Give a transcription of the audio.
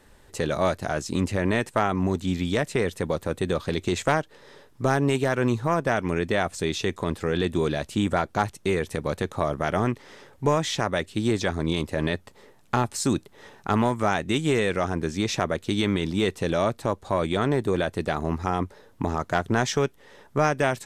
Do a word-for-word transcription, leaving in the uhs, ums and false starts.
اطلاعات از اینترنت و مدیریت ارتباطات داخل کشور و نگرانی‌ها در مورد افزایش کنترل دولتی و قطع ارتباط کاربران با شبکه جهانی اینترنت افزود، اما وعده راه‌اندازی شبکه ملی اطلاعات تا پایان دولت دهم هم محقق نشد و در